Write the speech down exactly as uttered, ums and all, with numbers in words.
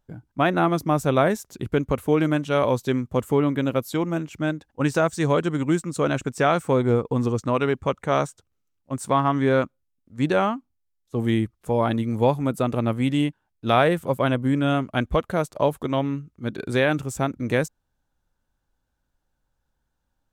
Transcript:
Mein Name ist Marcel Leist, ich bin Portfolio-Manager aus dem Portfolio- und Generation-Management und ich darf Sie heute begrüßen zu einer Spezialfolge unseres Nordderby Podcast. Und zwar haben wir wieder, so wie vor einigen Wochen mit Sandra Navidi, live auf einer Bühne einen Podcast aufgenommen mit sehr interessanten Gästen.